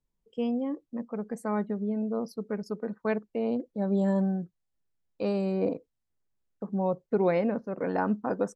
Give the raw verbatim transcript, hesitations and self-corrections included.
Pequeña, me acuerdo que estaba lloviendo súper, súper fuerte y habían eh, como truenos o relámpagos